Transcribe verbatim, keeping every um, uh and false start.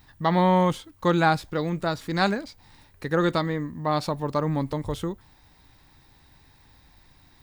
Vamos con las preguntas finales, que creo que también vas a aportar un montón, Josu.